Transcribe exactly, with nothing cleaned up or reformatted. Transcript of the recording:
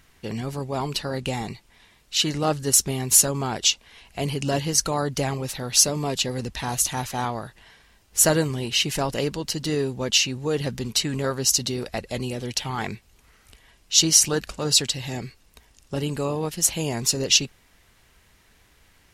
and overwhelmed her again. She loved this man so much, and had let his guard down with her so much over the past half hour. Suddenly she felt able to do what she would have been too nervous to do at any other time. She slid closer to him, letting go of his hand so that she